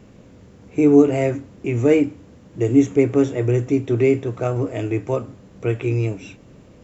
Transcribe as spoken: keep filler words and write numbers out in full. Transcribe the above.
he would have evade the newspaper's ability today to cover and report breaking news